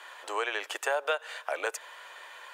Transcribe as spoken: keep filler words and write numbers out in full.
دول للكتابة التي